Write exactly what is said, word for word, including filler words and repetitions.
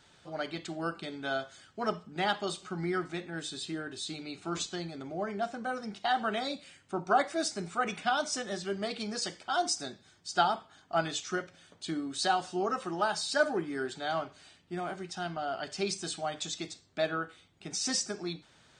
When I get to work, and uh, one of Napa's premier vintners is here to see me first thing in the morning. Nothing better than Cabernet for breakfast, and Freddie Constant has been making this a constant stop on his trip to South Florida for the last several years now. And, you know, every time uh, I taste this wine, it just gets better consistently.